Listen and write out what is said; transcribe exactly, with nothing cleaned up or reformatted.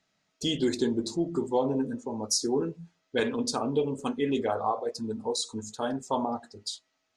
Die durch den Betrug gewonnenen Informationen werden unter anderem von illegal arbeitenden Auskunfteien vermarktet.